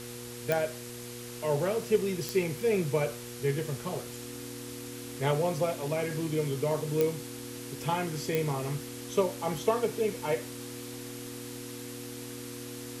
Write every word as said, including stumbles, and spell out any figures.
that are relatively the same thing, but they're different colors. Now, one's a lighter blue, the other's a darker blue. The time's the same on them. So I'm starting to think I